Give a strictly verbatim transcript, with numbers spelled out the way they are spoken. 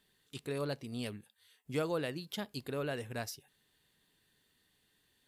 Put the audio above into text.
y creo la tiniebla. Yo hago la dicha y creo la desgracia.